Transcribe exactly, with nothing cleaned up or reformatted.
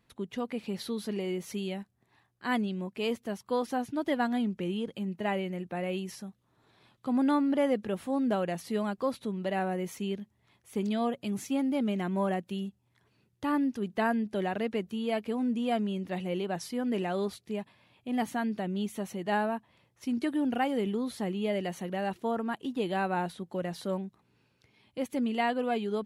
escuchó que Jesús le decía: «Ánimo, que estas cosas no te van a impedir entrar en el paraíso». Como un hombre de profunda oración acostumbraba decir: «Señor, enciéndeme en amor a ti». Tanto y tanto la repetía que un día, mientras la elevación de la hostia en la Santa Misa se daba, sintió que un rayo de luz salía de la sagrada forma y llegaba a su corazón. Este milagro ayudó